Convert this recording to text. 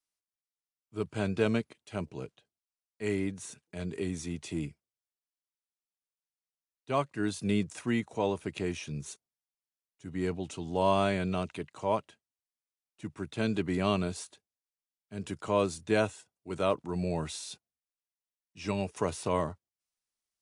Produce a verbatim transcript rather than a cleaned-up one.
The Pandemic Template, AIDS and A Z T. Doctors need three qualifications: to be able to lie and not get caught, to pretend to be honest, and to cause death without remorse. Jean Frassard.